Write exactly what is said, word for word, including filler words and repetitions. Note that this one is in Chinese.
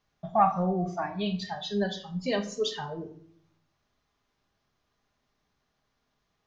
化合物反应产生的常见副产物。